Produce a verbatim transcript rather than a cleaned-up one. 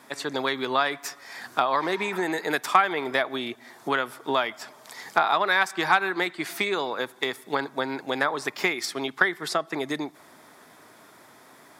answered in the way we liked, uh, or maybe even in the, in the timing that we would have liked. Uh, I want to ask you, how did it make you feel if, if when, when, when that was the case? When you prayed for something, it didn't